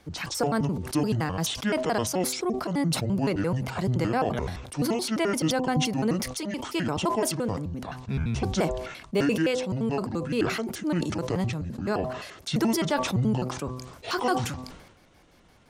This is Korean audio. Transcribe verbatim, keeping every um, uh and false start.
작성한 목적이나 시기에 따라서 수록하는 정보의 내용이 다른데요. 조선시대에 제작한 지도는 특징이 크게 여섯 가지로 나뉩니다. 첫째, 네 개의 전문가 그룹이 한 팀을 이뤘다는 점이고요. 지도 제작 전문가 그룹, 화가 그룹,